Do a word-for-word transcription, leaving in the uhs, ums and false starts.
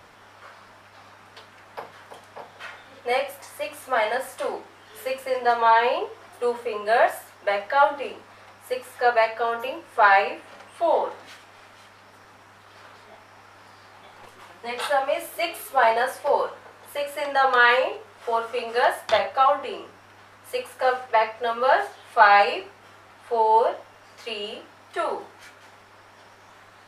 Next, six minus two. six in the mind, two fingers, back counting. six का back counting, five, four. Next sum is six minus four. six in the mind, four fingers, back counting. six का back numbers, five, four, three, two.